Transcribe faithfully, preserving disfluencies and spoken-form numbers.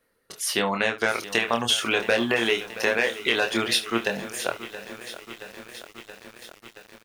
vertevano sulle belle lettere e la giurisprudenza.